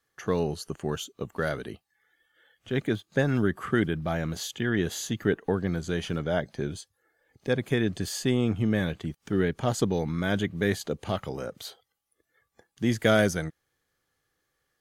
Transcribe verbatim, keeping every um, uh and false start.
controls the force of gravity. Jake has been recruited by a mysterious secret organization of actives dedicated to seeing humanity through a possible magic-based apocalypse. These guys and